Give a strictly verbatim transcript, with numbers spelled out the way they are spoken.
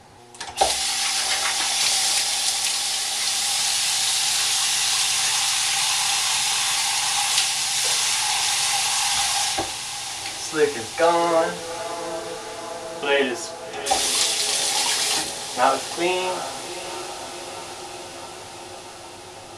Slick is gone. Blade is now it's clean.